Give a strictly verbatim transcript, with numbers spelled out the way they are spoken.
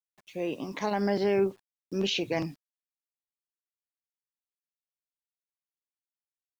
Street in Kalamazoo, Michigan.